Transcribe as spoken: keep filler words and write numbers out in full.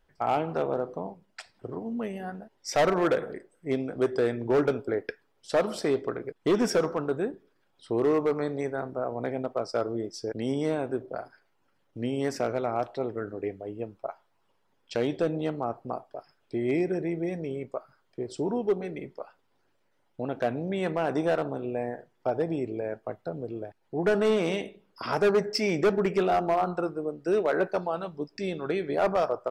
ஆழ்ந்த வரைக்கும் அருமையான served in with in golden plate serve செய்யப்படுகிறது. எது சர்வ் பண்ணுது? சொரூபமே நீதான்பா, உனக்கு என்னப்பா சர்வீஸ், நீயே அதுப்பா, நீயே சகல ஆற்றல்களுடைய மையம்பா, சைத்தன்யம் ஆத்மாப்பா, பேரறிவே நீப்பா, சுரூபமே நீப்பா. உனக்கு அந்நியமா அதிகாரம் இல்லை, பதவி இல்லை, பட்டம் இல்லை. உடனே அதை வச்சு இதை பிடிக்கலாமான்றது வந்து வழக்கமான புத்தியினுடைய வியாபாரத்தை